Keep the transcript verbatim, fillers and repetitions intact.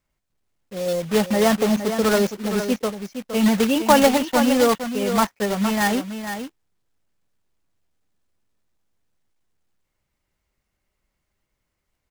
Eh, Dios mediante en un futuro lo visito. En Medellín, ¿cuál es el sonido que más predomina ahí?